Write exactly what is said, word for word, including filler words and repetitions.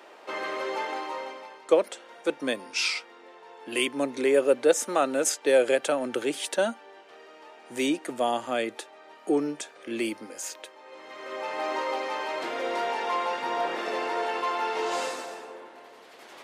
Gott wird Mensch. Leben und Lehre des Mannes, der Retter und Richter, Weg, Wahrheit und Leben ist.